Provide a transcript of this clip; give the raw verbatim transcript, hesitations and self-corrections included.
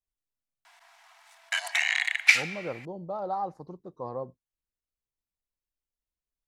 هم بياخدوهم بقى لا على فاتورة الكهرباء.